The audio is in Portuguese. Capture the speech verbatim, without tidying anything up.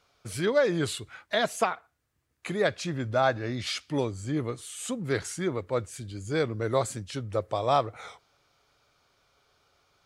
Brasil é isso. Essa criatividade aí explosiva, subversiva, pode-se dizer, no melhor sentido da palavra,